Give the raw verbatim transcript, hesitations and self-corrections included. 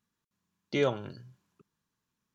中